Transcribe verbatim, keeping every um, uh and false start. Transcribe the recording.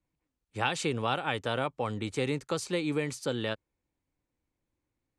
ह्या शेनवार आयतारा पॉंडीचेरींत कसले इवँट्स चल्ल्यात?